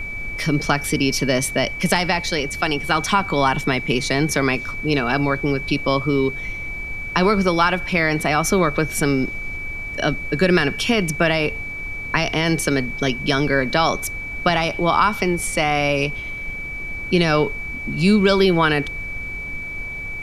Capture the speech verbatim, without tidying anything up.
complexity to this that, because I've actually, it's funny because I'll talk to a lot of my patients or my, you know, I'm working with people who, I work with a lot of parents. I also work with some, a, a good amount of kids, but I, I, and some like younger adults, but I will often say, you know, you really want to